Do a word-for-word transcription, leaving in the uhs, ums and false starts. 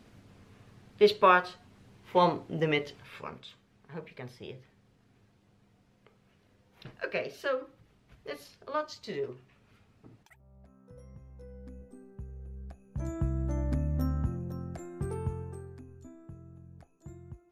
this part from the mid front. I hope you can see it. Okay, so that's a lot to do.